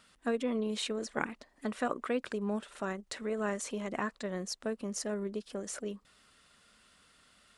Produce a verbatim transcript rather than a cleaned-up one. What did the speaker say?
Ojo knew she was right, and felt greatly mortified to realize he had acted and spoken so ridiculously.